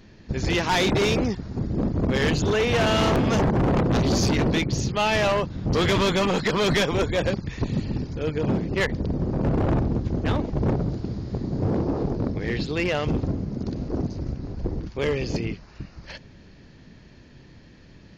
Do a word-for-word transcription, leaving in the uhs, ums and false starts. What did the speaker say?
Is he hiding? Where's Liam? I see a big smile. Booga booga booga booga booga. Booga booga. Here. No? Where's Liam? Where is he?